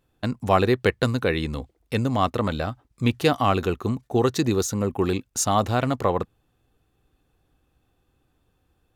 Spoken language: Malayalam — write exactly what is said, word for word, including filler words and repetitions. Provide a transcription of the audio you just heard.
ഞാൻ വളരെ പെട്ടെന്ന് കഴിയുന്നു, എന്ന് മാത്രമല്ല മിക്ക ആളുകൾക്കും കുറച്ച് ദിവസങ്ങൾക്കുള്ളിൽ സാധാരണ പ്രവർത്തനം